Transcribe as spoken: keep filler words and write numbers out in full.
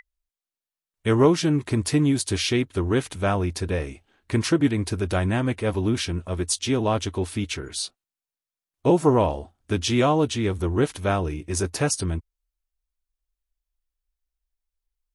Erosion continues to shape the Rift Valley today, contributing to the dynamic evolution of its geological features. Overall, the geology of the Rift Valley is a testament